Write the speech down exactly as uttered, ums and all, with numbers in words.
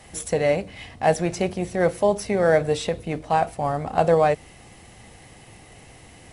today as we take you through a full tour of the ShipView platform. Otherwise